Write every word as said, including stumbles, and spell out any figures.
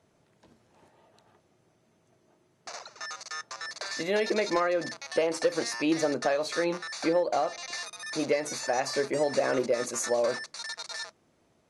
Did you know you can make Mario dance different speeds on the title screen? If you hold up, he dances faster. If you hold down, he dances slower.